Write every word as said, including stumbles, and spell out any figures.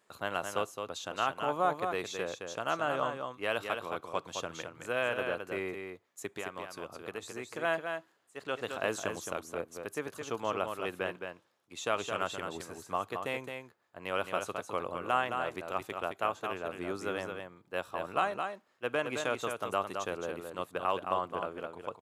תכנן לעשות בשנה הקרובה, כדי ששנה מהיום יהיה לך כבר לקוחות משלמים. זה לדעתי ציפייה מאוד צויה. כדי שזה יקרה, צריך להיות לך איזשהו מושג. ספציפית חשוב מאוד להפריד בין גישה ראשונה שהיא מבוססת מרקטינג, אני הולך לעשות הכל אונליין, להביא טראפיק לאתר שלי, להביא יוזרים דרך האונליין, לבין גישה יותר סטנדרטית של לפנות ב-outbound ולהביא לקוחות.